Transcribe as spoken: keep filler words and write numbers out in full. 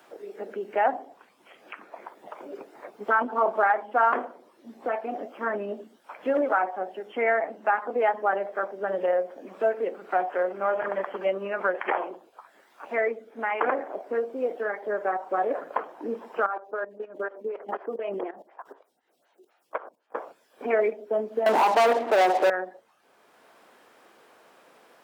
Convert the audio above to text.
Topeka. John Paul Bradshaw, second attorney. Julie Rochester, chair and faculty athletics representative and associate professor, Northern Michigan University. Harry Snyder, associate director of athletics, East Stroudsburg University of Pennsylvania. Harry Stinson, athletics director,